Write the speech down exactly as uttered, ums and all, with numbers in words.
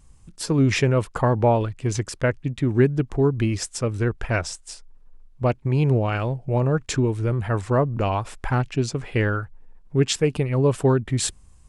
solution of carbolic is expected to rid the poor beasts of their pests, but meanwhile one or two of them have rubbed off patches of hair which they can ill afford to spare.